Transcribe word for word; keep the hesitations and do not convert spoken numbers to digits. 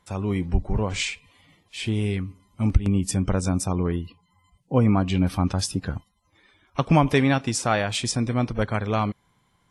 lui, bucuroși și împliniți în prezența lui. O imagine fantastică. Acum am terminat Isaia și sentimentul pe care l-am